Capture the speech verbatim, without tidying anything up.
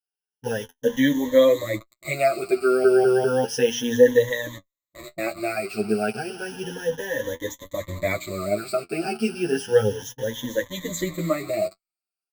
Like, the dude will go, like, hang out with the girl, girl, say she's into him, and at night she'll be like, I invite you to my bed, like it's the fucking Bachelorette or something, I give you this rose. Like, she's like, you can sleep in my bed.